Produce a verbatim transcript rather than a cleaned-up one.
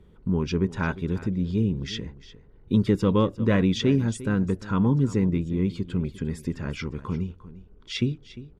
موجب تغییرات دیگه‌ای میشه. این کتابا دریچه‌ای هستن به تمام زندگیایی که تو میتونستی تجربه کنی. چی؟